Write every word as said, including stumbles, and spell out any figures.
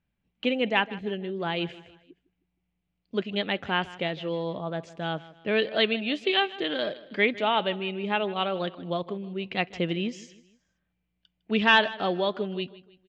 getting adapted to the new life, looking at my class schedule, all that stuff. There, was, I mean, U C F did a great job. I mean, we had a lot of like welcome week activities. We had a welcome week